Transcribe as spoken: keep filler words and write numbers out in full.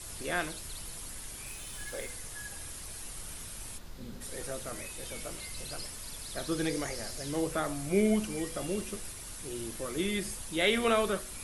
piano. Pues, exactamente, exactamente, exactamente. Ya tú tienes que imaginar. A mí me gusta mucho, me gusta mucho. Y Police. Y hay una otra